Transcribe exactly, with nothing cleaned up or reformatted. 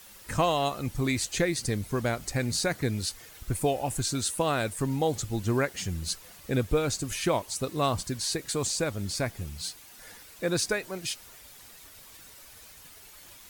Car and police chased him for about ten seconds before officers fired from multiple directions in a burst of shots that lasted six or seven seconds. In a statement...